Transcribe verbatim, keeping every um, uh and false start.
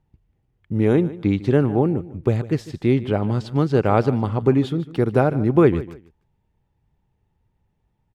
میٲنۍ ٹیچرن ووٚن بہٕ ہیکہٕ سٹیج ڈراماہس منٛز رازٕ مہابلی سنٛد کردار نبٲوتھ۔